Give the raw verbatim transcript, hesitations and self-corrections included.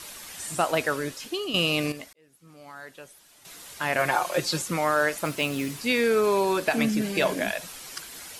But like a routine is more just, I don't know, it's just more something you do that makes mm-hmm. you feel good.